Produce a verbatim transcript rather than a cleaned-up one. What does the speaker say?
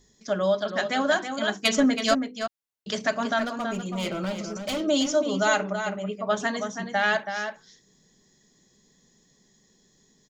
esto, lo otro, o sea, deudas en las que él se metió y que está contando con mi dinero, ¿no? Entonces, él me hizo dudar porque me dijo, vas a necesitar